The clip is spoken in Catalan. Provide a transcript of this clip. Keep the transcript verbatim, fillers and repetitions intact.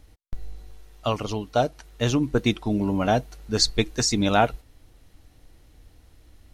El resultat és un petit conglomerat d'aspecte similar.